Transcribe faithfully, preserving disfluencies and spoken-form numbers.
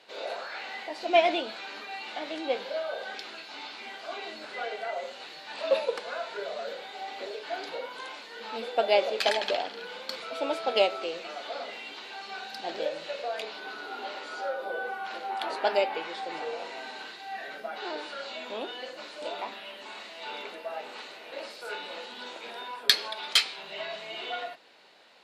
Tapos may ading. Ading din. May spaghetti talaga yan. Gusto mo spaghetti? Ading. Spaghetti gusto mo. Hmm? Dika?